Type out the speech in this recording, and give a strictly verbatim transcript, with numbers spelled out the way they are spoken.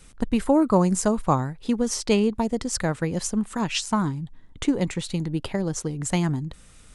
But before going so far, he was stayed by the discovery of some fresh sign, too interesting to be carelessly examined.